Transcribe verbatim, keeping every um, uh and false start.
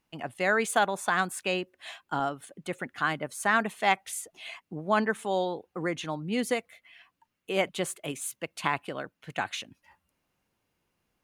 a very subtle soundscape of different kind of sound effects, wonderful original music. It just a spectacular production.